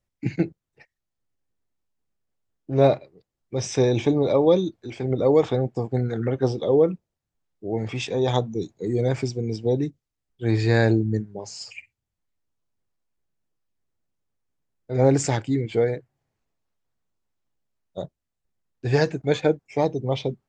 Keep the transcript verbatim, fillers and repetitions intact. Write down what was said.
لا، بس الفيلم الأول الفيلم الأول خلينا متفقين إن المركز الأول ومفيش أي حد ينافس بالنسبة لي. رجال من مصر. أنا لسه حكيه من شوية. آه، ده في حتة مشهد في حتة مشهد